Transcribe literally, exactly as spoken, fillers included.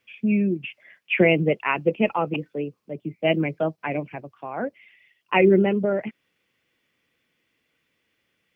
huge transit advocate. Obviously, like you said, myself, I don't have a car. I remember